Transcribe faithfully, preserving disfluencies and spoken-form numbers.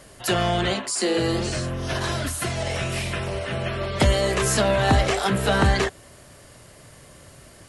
don't exist. I'm sick. It's alright, I'm fine.